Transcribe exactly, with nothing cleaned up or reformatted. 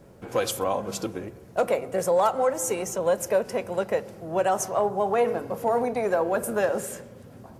Place for all of us to be. Okay, there's a lot more to see, so let's go take a look at what else. Oh, well, wait a minute. Before we do, though, what's this?